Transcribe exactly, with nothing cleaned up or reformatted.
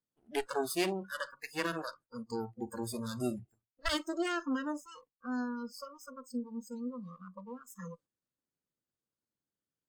diterusin, ada kepikiran nggak untuk diterusin lagi? Nah itu dia kemarin sih uh, saya sempat singgung-singgung ya, apa gue saya